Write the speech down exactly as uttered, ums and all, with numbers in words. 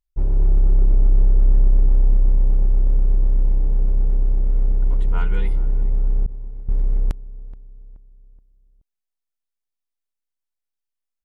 Not too bad, really.